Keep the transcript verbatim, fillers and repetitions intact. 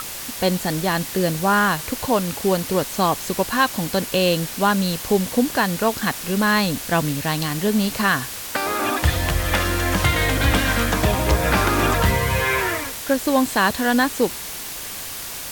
เป็นสัญญาณเตือนว่าทุกคนควรตรวจสอบสุขภาพของตนเองว่ามีภูมิคุ้มกันโรคหัดหรือไม่เรามีรายงานเรื่องนี้ค่ะกระทรวงสาธารณสุข